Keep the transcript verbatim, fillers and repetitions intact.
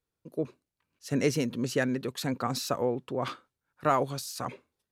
sen esiintymisjännityksen kanssa oltua rauhassa.